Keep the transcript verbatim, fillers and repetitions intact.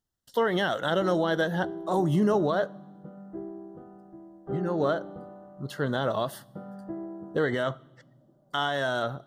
blurring out. I don't know why that ha- Oh, you know what? You know what? We'll turn that off. There we go. I uh,